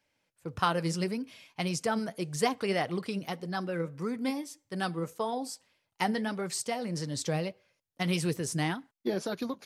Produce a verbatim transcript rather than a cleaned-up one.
for part of his living, and he's done exactly that, looking at the number of broodmares, the number of foals, and the number of stallions in Australia, and he's with us now. Yeah, so if you look